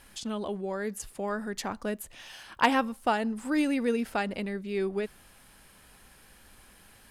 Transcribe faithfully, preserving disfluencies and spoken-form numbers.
awards for her chocolates. I have a fun, really, really fun interview with